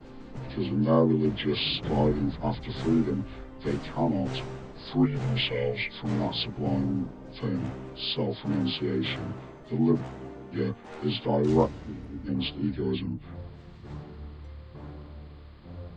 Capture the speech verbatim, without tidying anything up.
because no religious striving after freedom, they cannot free themselves from that sublime thing, self-renunciation. The liberty is directly against egoism.